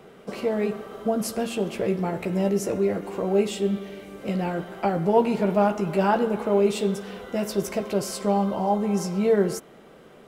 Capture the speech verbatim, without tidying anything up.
Carry one special trademark, and that is that we are Croatian, and our, our Bogi Hrvati, God in the Croatians, that's what's kept us strong all these years.